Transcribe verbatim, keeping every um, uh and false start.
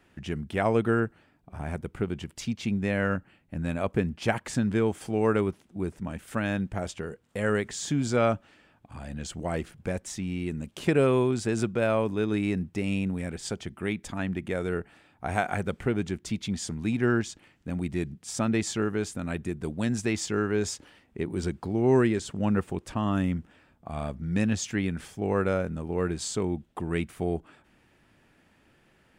Jim Gallagher. I had the privilege of teaching there. And then up in Jacksonville, Florida, with, with my friend, Pastor Eric Souza, uh, and his wife, Betsy, and the kiddos, Isabel, Lily, and Dane. We had a, such a great time together. I, ha- I had the privilege of teaching some leaders. Then we did Sunday service. Then I did the Wednesday service. It was a glorious, wonderful time of ministry in Florida, and the Lord is so grateful.